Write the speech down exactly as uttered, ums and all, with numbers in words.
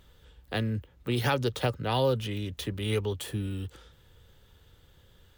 And we have the technology to be able to